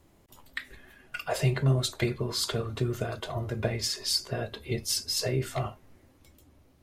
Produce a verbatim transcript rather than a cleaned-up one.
I think most people still do that on the basis that it's safer.